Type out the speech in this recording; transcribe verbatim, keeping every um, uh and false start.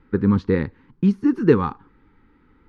れてまして、一説では